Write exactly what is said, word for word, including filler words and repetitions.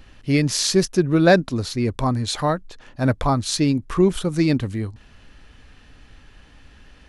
He insisted relentlessly upon his heart and upon seeing proofs of the interview.